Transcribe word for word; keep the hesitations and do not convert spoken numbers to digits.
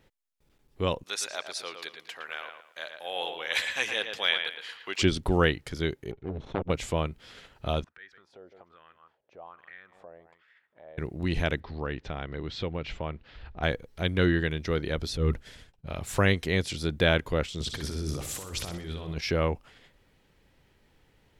Well, this episode didn't turn out at all the way I had planned it, which is great because it, it was so much fun. Uh, the Basement Surge comes on, John and Frank, and we had a great time. It was so much fun. I, I know you're going to enjoy the episode. Uh, Frank answers the dad questions because this is the first time he was on the show.